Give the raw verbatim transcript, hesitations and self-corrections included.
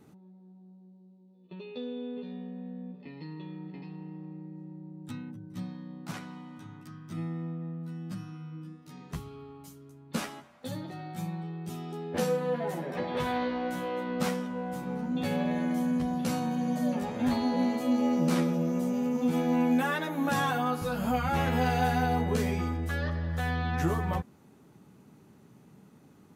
Hard highway drove my